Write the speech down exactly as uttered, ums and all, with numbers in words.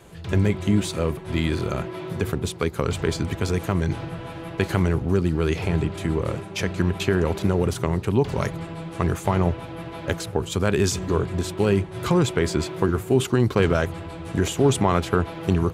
and make use of these uh, different display color spaces, because they come in they come in really, really handy to uh, check your material, to know what it's going to look like on your final export. So that is your display color spaces for your full screen playback, your source monitor, and your